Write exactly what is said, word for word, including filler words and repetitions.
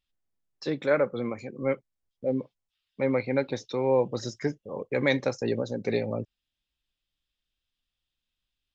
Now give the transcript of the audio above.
Sí, claro, pues me imagino, me, me- me imagino que estuvo, pues es que obviamente hasta yo me sentiría mal.